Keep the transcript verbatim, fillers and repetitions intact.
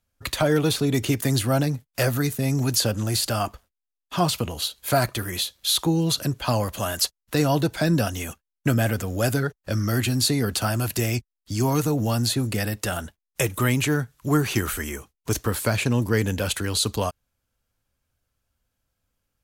tirelessly to keep things running, everything would suddenly stop. Hospitals, factories, schools, and power plants, they all depend on you. No matter the weather, emergency, or time of day, you're the ones who get it done. At Grainger, we're here for you with professional-grade industrial supply.